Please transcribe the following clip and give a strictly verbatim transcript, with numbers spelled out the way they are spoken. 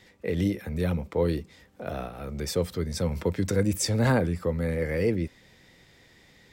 e lì andiamo poi a dei software diciamo un po' più tradizionali come Revit.